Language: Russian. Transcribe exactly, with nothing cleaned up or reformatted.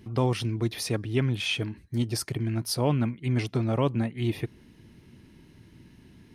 должен быть всеобъемлющим, недискриминационным и международно и эффективным.